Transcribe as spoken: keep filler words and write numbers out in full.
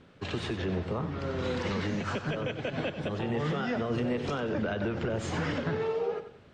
Tout ce que j'aimais pas, dans une, dans, dans une F un, dans une F un à deux places.